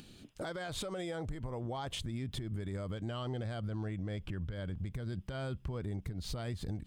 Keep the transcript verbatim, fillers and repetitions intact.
I've asked so many young people to watch the YouTube video of it. Now I'm going to have them read Make Your Bed because it does put in concise and